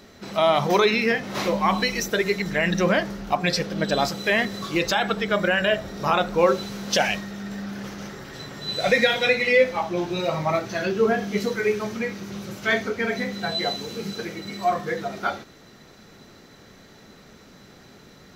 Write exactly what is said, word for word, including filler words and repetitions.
आ, हो रही है, तो आप भी इस तरीके की ब्रांड जो है अपने क्षेत्र में चला सकते हैं। ये चाय पत्ती का ब्रांड है भारत गोल्ड चाय। अधिक जानकारी के लिए आप लोग हमारा चैनल जो है केशव ट्रेडिंग कंपनी सब्सक्राइब करके रखें, ताकि आप लोग को इसी तरीके की और अपडेट लगातार